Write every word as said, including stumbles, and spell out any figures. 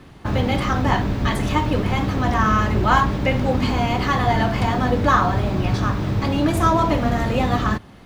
เป็นได้ทั้งแบบอาจจะแค่ผิวแห้งธรรมดาหรือว่าเป็นภูมิแพ้ทานอะไรแล้วแพ้มาหรือเปล่าอะไรอย่างเงี้ยค่ะอันนี้ไม่ทราบว่าเป็นมานานหรือยังนะคะ